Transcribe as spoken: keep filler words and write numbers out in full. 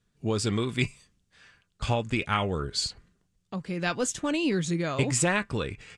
was a movie called The Hours. Okay, that was twenty years ago. Exactly.